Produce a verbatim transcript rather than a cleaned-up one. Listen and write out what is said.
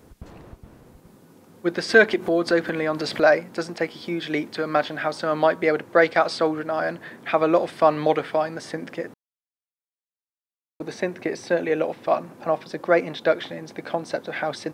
With the circuit boards openly on display, it doesn't take a huge leap to imagine how someone might be able to break out a soldering iron and have a lot of fun modifying the synth kit. The synth kit is certainly a lot of fun and offers a great introduction into the concept of how synth